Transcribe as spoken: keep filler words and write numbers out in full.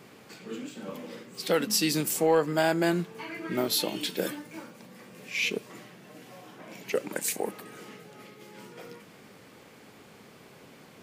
Started season four of Mad Men. No song today. Shit. Drop my fork.